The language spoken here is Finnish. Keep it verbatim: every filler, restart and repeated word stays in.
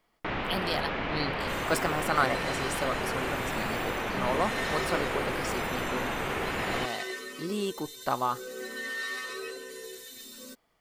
En vielä. Mm. Koska mä sanoin, että siis se oli, se oli vähän sellainen niin nolo, mutta se oli kuitenkin siitä niin kuin, äh, liikuttava